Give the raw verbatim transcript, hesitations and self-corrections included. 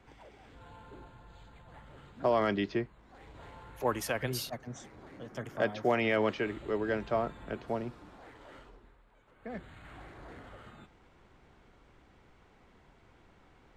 How long on D T? Forty seconds. thirty seconds. thirty-five. At twenty, I want you to. We're going to taunt at twenty. Okay.